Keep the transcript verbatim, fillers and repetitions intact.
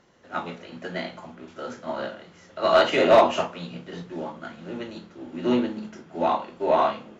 now with the internet and computers and all that, right? Actually, a lot of shopping you can just do online. You don't even need to. You don't even need to go out. You go out. You